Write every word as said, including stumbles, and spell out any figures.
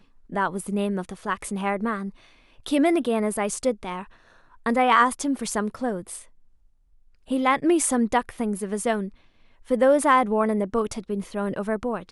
that was the name of the flaxen-haired man, came in again as I stood there, and I asked him for some clothes. He lent me some duck things of his own, for those I had worn in the boat had been thrown overboard.